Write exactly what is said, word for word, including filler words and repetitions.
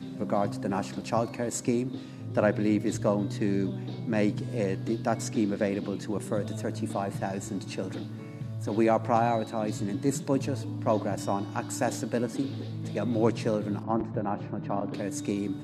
with regard to the National Childcare Scheme that I believe is going to make uh, that scheme available to a further thirty-five thousand children. So we are prioritising in this budget progress on accessibility to get more children onto the National Childcare Scheme.